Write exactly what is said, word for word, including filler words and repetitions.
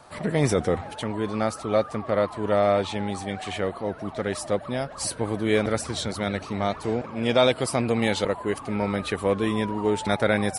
Organizator. W ciągu jedenastu lat temperatura Ziemi zwiększy się około półtorej stopnia, co spowoduje drastyczne zmiany klimatu. Niedaleko Sandomierza brakuje w tym momencie wody i niedługo już na terenie